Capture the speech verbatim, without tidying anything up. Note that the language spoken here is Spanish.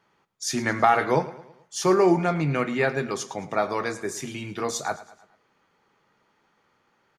Sin embargo, solo una minoría de los compradores de cilindros adquiridos